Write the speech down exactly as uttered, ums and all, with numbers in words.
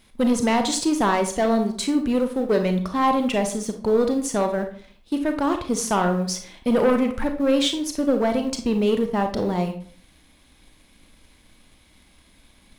When His Majesty's eyes fell on the two beautiful women clad in dresses of gold and silver, he forgot his sorrows and ordered preparations for the wedding to be made without delay.